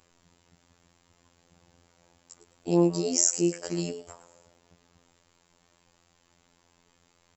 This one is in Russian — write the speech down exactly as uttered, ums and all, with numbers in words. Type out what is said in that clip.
индийский клип